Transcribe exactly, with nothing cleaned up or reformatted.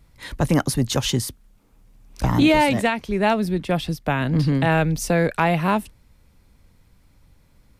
But I think that was with Josh's band. Yeah, exactly. That was with Josh's band. Mm-hmm. Um, so I have